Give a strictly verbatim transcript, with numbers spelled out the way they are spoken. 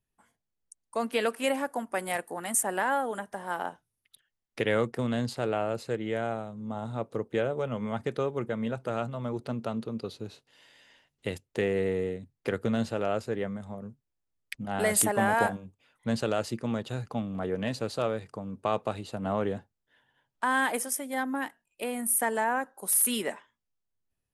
¿Con quién lo quieres acompañar? ¿Con una ensalada o unas tajadas? Creo que una ensalada sería más apropiada, bueno, más que todo porque a mí las tajadas no me gustan tanto, entonces, este, creo que una ensalada sería mejor. La Así como ensalada, con, una ensalada así como hecha con mayonesa, ¿sabes? Con papas y zanahoria. ah, eso se llama ensalada cocida.